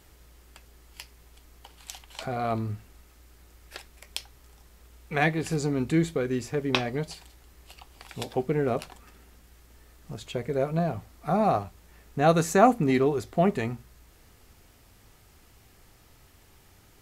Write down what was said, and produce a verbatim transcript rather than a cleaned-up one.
um, magnetism induced by these heavy magnets. We'll open it up. Let's check it out now. Ah, now the south needle is pointing